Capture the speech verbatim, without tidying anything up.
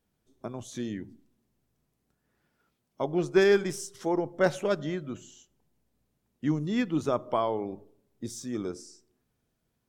anuncio. Alguns deles foram persuadidos e unidos a Paulo e Silas.